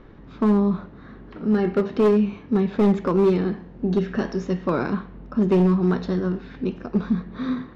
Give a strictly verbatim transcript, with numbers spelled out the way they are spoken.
For my birthday, my friends got me a gift card to Sephora because they know how much I love makeup.